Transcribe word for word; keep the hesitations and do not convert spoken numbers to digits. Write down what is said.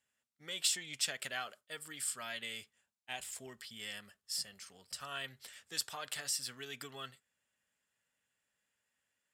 Make sure you check it out every Friday at four p.m. Central Time. This podcast is a really good one.